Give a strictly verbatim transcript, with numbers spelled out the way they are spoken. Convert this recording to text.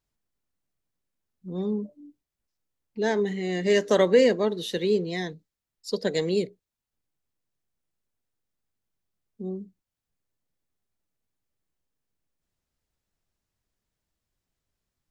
مم. لا، ما هي هي طربية برضو شيرين يعني، صوتها جميل. مم.